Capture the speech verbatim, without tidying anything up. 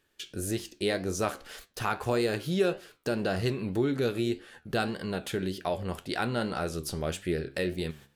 Sicht eher gesagt, Tag Heuer hier, dann da hinten Bulgari, dann natürlich auch noch die anderen, also zum Beispiel L W M